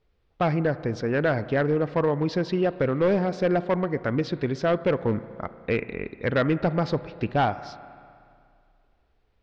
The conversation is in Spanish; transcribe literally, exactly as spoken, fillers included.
páginas te enseñan a hackear de una forma muy sencilla, pero no deja de ser la forma que también se utiliza hoy, pero con eh, herramientas más sofisticadas.